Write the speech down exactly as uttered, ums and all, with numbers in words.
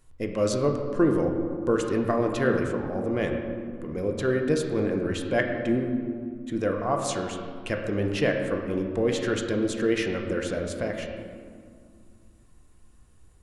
A buzz of approval burst involuntarily from all the men, but military discipline and the respect due to their officers kept them in check from any boisterous demonstration of their satisfaction.